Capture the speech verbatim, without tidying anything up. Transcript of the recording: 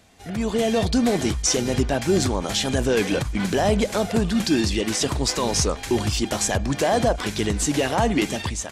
Lui aurait alors demandé si elle n'avait pas besoin d'un chien d'aveugle. Une blague un peu douteuse via les circonstances. Horrifié par sa boutade, après qu'Hélène Ségara lui ait appris ça.